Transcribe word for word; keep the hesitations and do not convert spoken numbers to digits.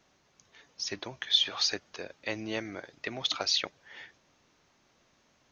C'est donc sur cette énième démonstration